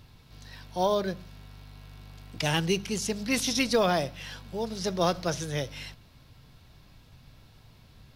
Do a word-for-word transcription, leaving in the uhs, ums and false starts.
और गांधी की सिंप्लिसिटी जो है वो मुझे बहुत पसंद है।